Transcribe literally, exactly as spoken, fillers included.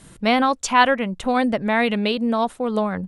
Man all tattered and torn that married a maiden all forlorn.